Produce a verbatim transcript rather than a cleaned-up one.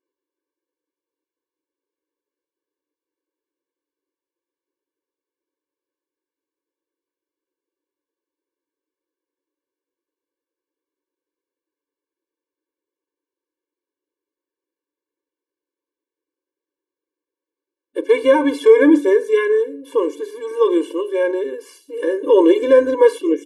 E peki abi söylemişseniz yani sonuçta siz ürün alıyorsunuz yani, yani onu ilgilendirmez sonuçta.